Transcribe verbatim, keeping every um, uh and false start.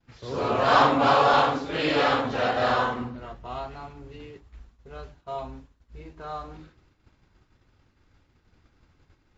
Sudam balam spriyam jadam Drapanam vidradham Idam